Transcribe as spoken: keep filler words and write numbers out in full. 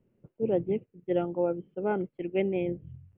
abaturage kugira ngo babisobanukirwe neza